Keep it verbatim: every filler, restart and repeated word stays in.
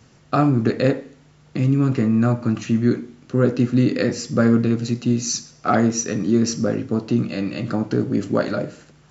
Armed with the app anyone can now contribute proactively as biodiversity's eyes and ears by reporting an encounter with wildlife